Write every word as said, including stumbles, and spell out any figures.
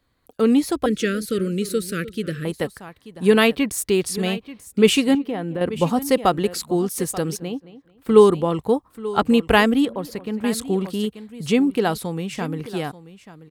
انیس سو پنچاس اور انیس سو ساٹھ کی دہائی تک یونائیٹڈ اسٹیٹس میں مشیگن کے اندر بہت سے پبلک اسکول سسٹمز نے فلور بال کو اپنی پرائمری اور سیکنڈری اسکول کی جم کلاسوں میں شامل کیا۔